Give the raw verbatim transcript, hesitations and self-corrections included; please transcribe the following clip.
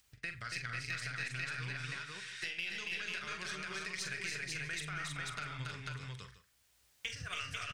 Básicamente está determinado teniendo en cuenta, hablamos de un cohete que se requiere seis meses para montar un motor. Ese es el balance.